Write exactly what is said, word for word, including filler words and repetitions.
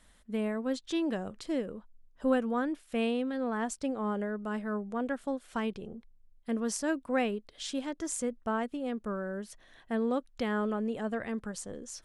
There was Jingo, too, who had won fame and lasting honor by her wonderful fighting, and was so great she had to sit by the emperors and look down on the other empresses.